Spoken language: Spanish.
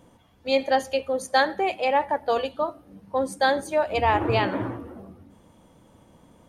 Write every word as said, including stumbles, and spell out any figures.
Mientras que Constante era católico, Constancio era arriano.